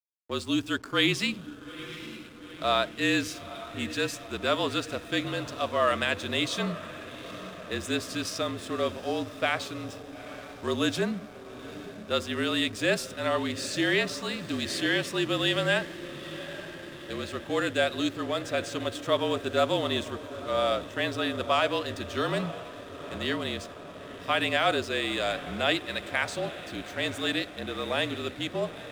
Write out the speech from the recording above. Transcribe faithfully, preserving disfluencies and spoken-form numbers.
Was Luther crazy? Uh, is he just, the devil is just a figment of our imagination? Is this just some sort of old-fashioned religion? Does he really exist? And are we seriously, do we seriously believe in that? It was recorded that Luther once had so much trouble with the devil when he was uh, translating the Bible into German in the year when he was hiding out as a uh, knight in a castle to translate it into the language of the people.